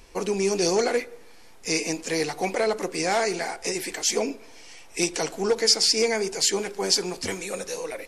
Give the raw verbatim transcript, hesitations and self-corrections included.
de un millón de dólares eh, entre la compra de la propiedad y la edificación, y calculo que esas cien habitaciones pueden ser unos tres millones de dólares.